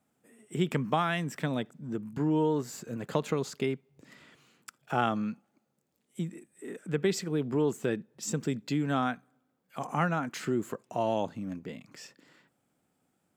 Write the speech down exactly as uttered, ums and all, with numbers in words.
he combines kind of like the rules and the cultural scape. Um, he, they're basically rules that simply do not, are not true for all human beings.